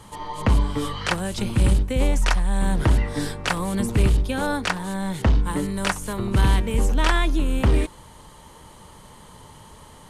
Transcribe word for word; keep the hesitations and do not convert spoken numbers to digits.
What you hit this time? Gonna speak your mind. I know somebody's lying.